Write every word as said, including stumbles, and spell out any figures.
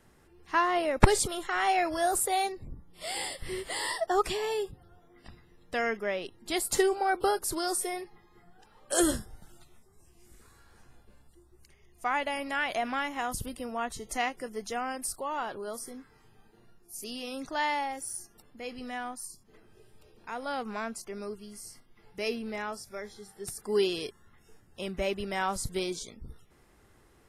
Higher. Push me higher, Wilson. Okay. Third grade. Just two more books, Wilson. Ugh. Friday night at my house, we can watch Attack of the Giant Squad, Wilson. See you in class, Baby Mouse. I love monster movies. Baby Mouse versus the Squid in Baby Mouse Vision.